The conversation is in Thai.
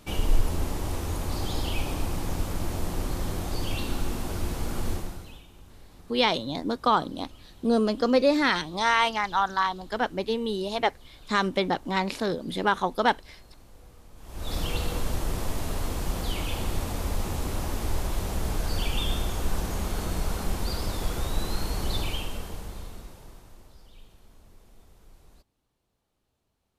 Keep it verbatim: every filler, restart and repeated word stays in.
ผู้ใหญ่อย่างเงี้ยเมื่อก่อนอย่างเงี้ยเงินมันก็ไม่ได้หาง่ายงานออนไลน์มันก็แบบไม่ได้มีให้แบบทำเป็นแบบงานเสริมใช่ป่ะเขาก็แบบ